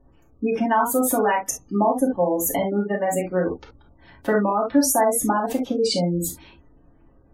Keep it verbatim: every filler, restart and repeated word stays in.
You can also select multiples and move them as a group. For more precise modifications,